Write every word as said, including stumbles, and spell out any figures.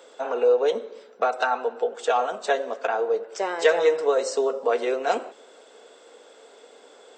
mà lừa vĩnh bà tam bụng bụng cho nó tranh mà cào vĩnh chẳng những thôi suốt bỏ dương nắng